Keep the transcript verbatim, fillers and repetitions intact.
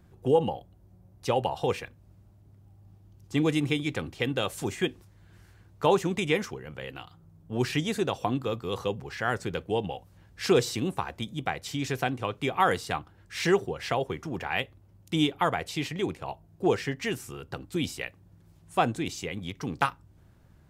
郭某交保候审。经过今天一整天的复讯，高雄地检署认为呢，五十一岁的黄格格和五十二岁的郭某涉刑法第一百七十三条第二项失火烧毁住宅、第二百七十六条过失致死等罪嫌，犯罪嫌疑重大。